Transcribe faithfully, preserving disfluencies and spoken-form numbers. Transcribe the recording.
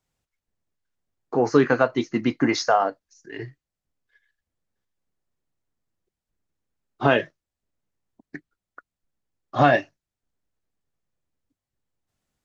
こう襲いかかってきてびっくりしたですね。はい。はい。